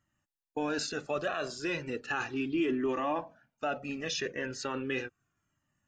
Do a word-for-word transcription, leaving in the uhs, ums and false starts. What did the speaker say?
با استفاده از ذهن تحلیلی لورا و بینش انسان محوری